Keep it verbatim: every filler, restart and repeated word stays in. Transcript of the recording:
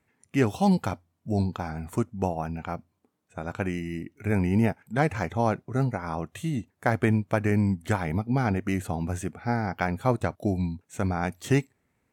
เกี่ยวข้องกับวงการฟุตบอลนะครับสารคดีเรื่องนี้เนี่ยได้ถ่ายทอดเรื่องราวที่กลายเป็นประเด็นใหญ่มากๆในปีสองพันสิบห้าการเข้าจับกุมสมาชิก